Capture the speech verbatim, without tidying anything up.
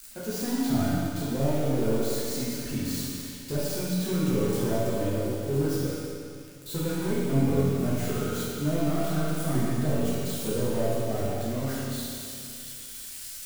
At the same time, to Rome the widow succeeds peace, destined to endure throughout the reign of Elizabeth, so that a great number of adventurers know not how to find indulgence for their love of wild emotions.